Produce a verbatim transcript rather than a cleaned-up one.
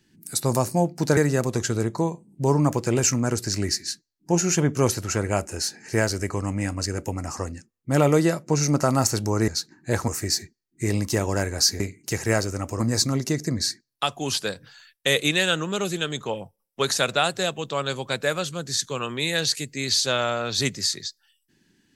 στον βαθμό που τα ενέργεια από το εξωτερικό μπορούν να αποτελέσουν μέρος της λύσης. Πόσους επιπρόσθετους εργάτες χρειάζεται η οικονομία μας για τα επόμενα χρόνια? Με άλλα λόγια, πόσους μετανάστες μπορεί έχουμε οφείσει η ελληνική αγορά εργασία και χρειάζεται να απορροφήσει μια συνολική εκτίμηση? Ακούστε, ε, είναι ένα νούμερο δυναμικό που εξαρτάται από το ανεβοκατέβασμα της οικονομίας και της α, ζήτησης.